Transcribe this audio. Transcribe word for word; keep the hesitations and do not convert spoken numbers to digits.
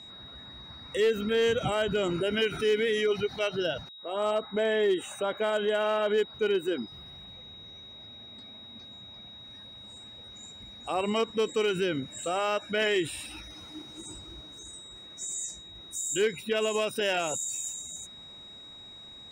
İzmir Aydın Demir T V iyi yolculuklar diler. Saat beş Sakarya V I P Turizm. Armutlu Turizm saat beş. Lüks Yalova Seyahat.